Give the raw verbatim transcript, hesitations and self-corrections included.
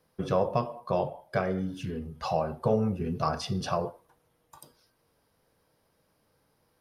去咗北角繼園台公園打韆鞦